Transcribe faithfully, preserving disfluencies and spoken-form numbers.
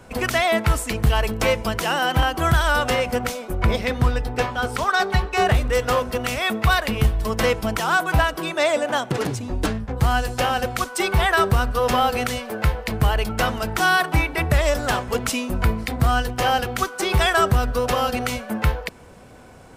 देखते तुसी करके पंजाना गुणा वेखदे यह मुल्क दा सोहना चंगे रहिंदे लोग ने पर इत्थों ते पंजाब दा की मेल ना पुछी हाल चाल पुछी कहना भागो बाग ने पर कम कार दी डिटेल ना पुछी हाल चाल पुछी कहना भागो बाग ने।